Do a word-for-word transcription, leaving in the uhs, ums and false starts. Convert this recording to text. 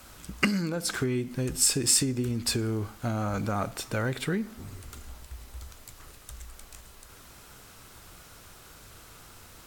let's create, let's cd into uh, that directory.